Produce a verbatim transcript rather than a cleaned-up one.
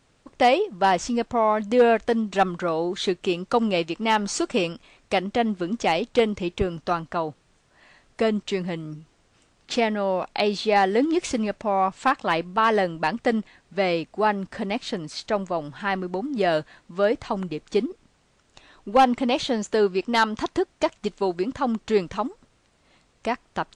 quốc tế và Singapore đưa tin rầm rộ sự kiện công nghệ Việt Nam xuất hiện, cạnh tranh vững chãi trên thị trường toàn cầu. Kênh truyền hình Channel Asia lớn nhất Singapore phát lại ba lần bản tin về One Connections trong vòng hai mươi bốn giờ với thông điệp chính. One Connections từ Việt Nam thách thức các dịch vụ viễn thông truyền thống. Các tạp